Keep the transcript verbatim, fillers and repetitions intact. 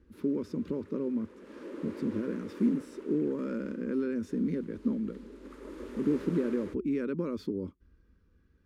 få som pratar om att något sånt här ens finns och, eller ens är medvetna om det. Och då funderade jag på, är det bara så